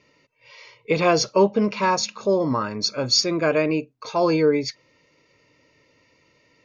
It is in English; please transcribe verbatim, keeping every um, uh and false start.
It has open-cast coal mines of Singareni Collieries.